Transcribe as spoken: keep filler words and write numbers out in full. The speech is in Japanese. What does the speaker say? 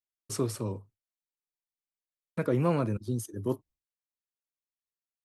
そうそう。なんか今までの人生でぼ